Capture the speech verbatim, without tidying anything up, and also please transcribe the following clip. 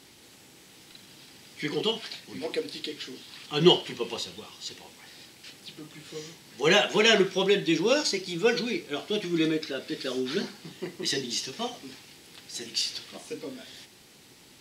Tu es content? Il manque un petit quelque chose. Ah non, tu peux pas savoir, c'est pas vrai. Un petit peu plus fort. Voilà, voilà le problème des joueurs, c'est qu'ils veulent jouer. Alors toi, tu voulais mettre peut-être la rouge là, mais ça n'existe pas. Ça n'existe pas. C'est pas mal.